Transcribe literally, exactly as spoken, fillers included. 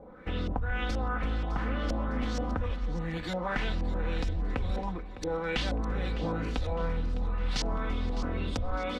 Говорят, говорят,